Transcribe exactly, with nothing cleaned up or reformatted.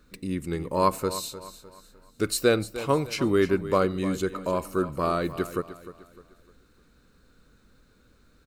evening office that's then punctuated by music offered by different